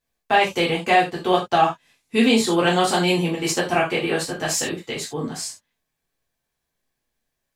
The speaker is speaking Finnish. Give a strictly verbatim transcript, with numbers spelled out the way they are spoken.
päihteiden käyttö tuottaa hyvin suuren osan inhimillistä tragedioista tässä yhteiskunnassa.